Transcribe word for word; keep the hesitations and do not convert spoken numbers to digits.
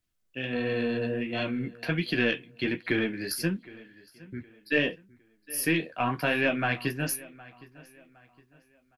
Ee, Yani tabii ki de gelip görebilirsin. Müzesi Antalya merkezine